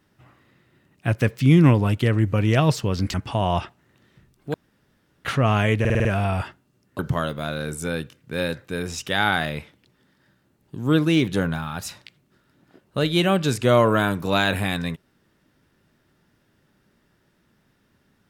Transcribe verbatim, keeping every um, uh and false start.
at the funeral like everybody else was, and Grandpa what? cried. Uh, the part about it is like that this guy, relieved or not, like you don't just go around glad handing